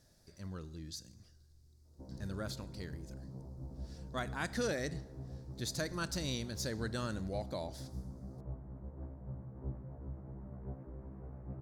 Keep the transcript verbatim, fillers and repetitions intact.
and we're losing. And the refs don't care either. Right? I could just take my team and say we're done and walk off.